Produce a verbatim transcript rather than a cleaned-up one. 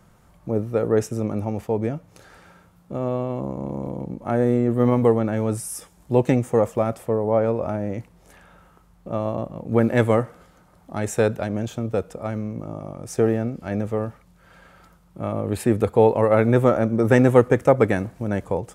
with uh, racism and homophobia. Uh, I remember when I was looking for a flat for a while, I, uh, whenever I said, I mentioned that I'm uh, Syrian, I never uh, received a call, or I never, uh, they never picked up again when I called.